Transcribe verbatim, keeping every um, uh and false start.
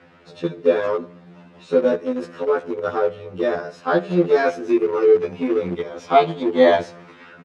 tip down so that it is collecting the hydrogen gas. Hydrogen gas is even lighter than helium gas. Hydrogen gas